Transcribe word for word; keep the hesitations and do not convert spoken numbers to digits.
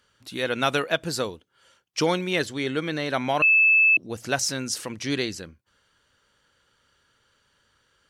to yet another episode. Join me as we illuminate a modern with lessons from Judaism.